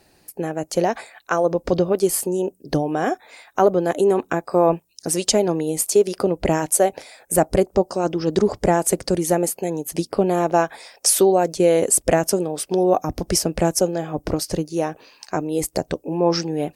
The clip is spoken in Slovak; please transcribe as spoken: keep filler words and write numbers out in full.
zamestnávateľa alebo po dohode s ním doma alebo na inom ako zvyčajnom mieste výkonu práce za predpokladu, že druh práce, ktorý zamestnanec vykonáva v súlade s pracovnou zmluvou a popisom pracovného prostredia a miesta to umožňuje.